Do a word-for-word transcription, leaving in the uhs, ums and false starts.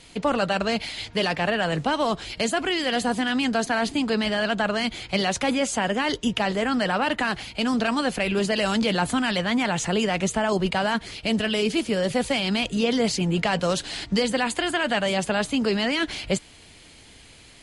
Y por la tarde de la carrera del pavo. Está prohibido el estacionamiento hasta las cinco y media de la tarde en las calles Sargal y Calderón de la Barca, en un tramo de Fray Luis de León y en la zona aledaña a la salida, que estará ubicada entre el edificio de C C M y el de Sindicatos. Desde las tres de la tarde y hasta las cinco y media...